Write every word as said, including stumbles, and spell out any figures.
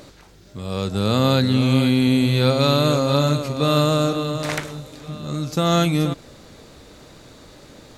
بداني يا أكبر